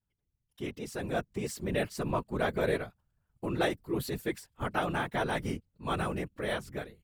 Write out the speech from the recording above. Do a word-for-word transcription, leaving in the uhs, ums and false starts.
केटीसँग तीस मिनेटसम्म कुरा गरेर उनलाई क्रुसिफिक्स हटाउनका लागि मनाउने प्रयास गरे।